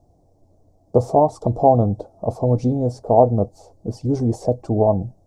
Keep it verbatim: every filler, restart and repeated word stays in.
The fourth component of homogeneous coordinates is usually set to one.